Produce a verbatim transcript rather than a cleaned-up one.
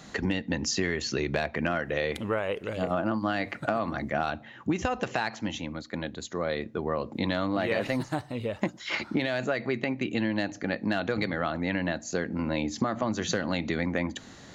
commitment seriously back in our day. Right, right. You know? And I'm like, oh my God. We thought the fax machine was going to destroy the world, you know? Like, yeah. I think, yeah. you know, it's like we think the internet's going to, now don't get me wrong, the internet's certainly, smartphones are certainly doing things to